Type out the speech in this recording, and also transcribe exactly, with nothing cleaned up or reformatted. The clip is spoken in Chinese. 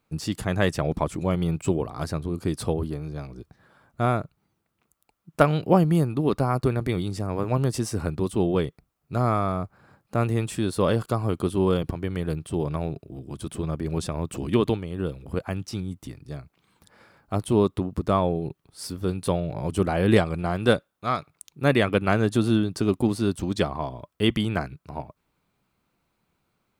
冷气开太强，我跑去外面坐啦，想说可以抽烟这样子。那当外面如果大家对那边有印象的话，外面其实很多座位。那当天去的时候，哎、欸，刚好有个座位旁边没人坐，然后我我就坐那边。我想要左右都没人，我会安静一点这样。啊，坐读不到十分钟，然后就来了两个男的。那那两个男的就是这个故事的主角哈 ，A、B 男哈。